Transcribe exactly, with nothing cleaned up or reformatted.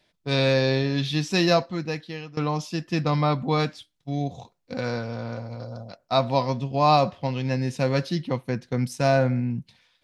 Euh, j'essaye un peu d'acquérir de l'anxiété dans ma boîte pour euh, avoir droit à prendre une année sabbatique. En fait, comme ça, hum,